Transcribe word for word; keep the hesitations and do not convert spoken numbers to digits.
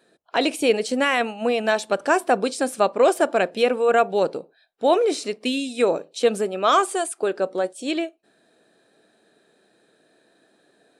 Алексей, начинаем мы наш подкаст обычно с вопроса про первую работу. Помнишь ли ты ее? Чем занимался? Сколько платили?